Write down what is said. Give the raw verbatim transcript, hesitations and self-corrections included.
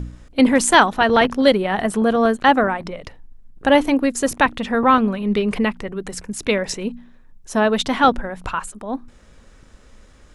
In herself, I like Lydia as little as ever I did, but I think we've suspected her wrongly in being connected with this conspiracy, so I wish to help her if possible.